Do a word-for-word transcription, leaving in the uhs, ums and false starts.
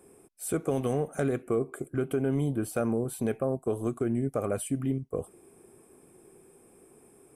Cependant, à l'époque, l'autonomie de Samos n'est pas encore reconnue par la Sublime Porte.